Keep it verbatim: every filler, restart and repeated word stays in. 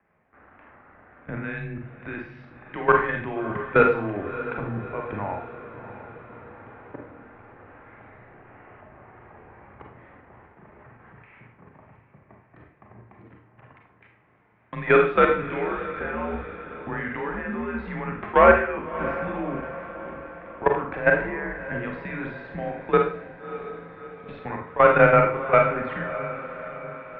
And then this door handle bezel will come up and off. On the other side of the door panel, where your door handle is, you want to pry out this little rubber pad here, and you'll see this small clip. You just want to pry that out with a flat blade screwdriver.